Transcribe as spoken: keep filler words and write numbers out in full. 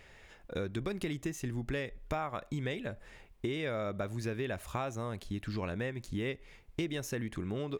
euh, de bonne qualité s'il vous plaît par email. Et euh, bah, vous avez la phrase hein, qui est toujours la même, qui est « Eh bien salut tout le monde,